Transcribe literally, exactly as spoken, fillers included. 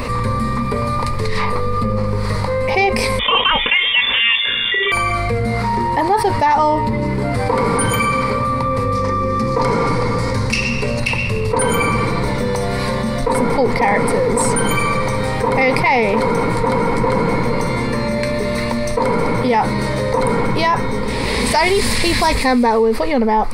Pick. I love a battle. Support characters. Okay. Yep. Yep. It's the only people I can battle with. What are you on about?